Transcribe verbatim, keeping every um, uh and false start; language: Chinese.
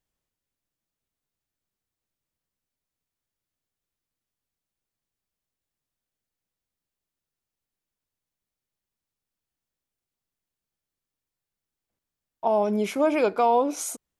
哦，你说这个高斯。